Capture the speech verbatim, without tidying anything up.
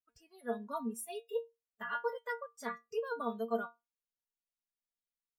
ଏଥିରେ ରଙ୍ଗ ମିଶାଇକି ତାପରେ ତାକୁ ଚାଟିବା ବନ୍ଦ କର।